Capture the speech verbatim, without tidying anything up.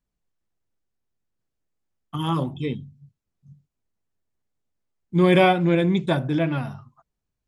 Ah, ok. No era, no era en mitad de la nada.